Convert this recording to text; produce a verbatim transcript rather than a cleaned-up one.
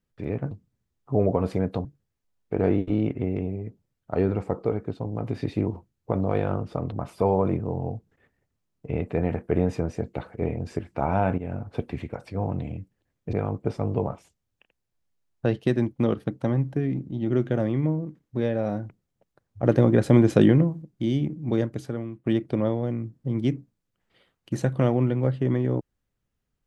consideran como conocimiento. Pero ahí eh, hay otros factores que son más decisivos cuando vaya avanzando, más sólido, eh, tener experiencia en ciertas, eh, en ciertas áreas, certificaciones, se va empezando más. ¿Sabes qué? Te entiendo perfectamente y y yo creo que ahora mismo voy a ir a... Ahora tengo que ir a hacerme el desayuno y voy a empezar un proyecto nuevo en, en Git, quizás con algún lenguaje medio